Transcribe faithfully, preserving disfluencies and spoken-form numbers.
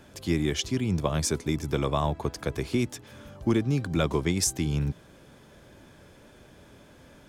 kjer je štiriindvajset let deloval kot katehet, urednik blagovesti in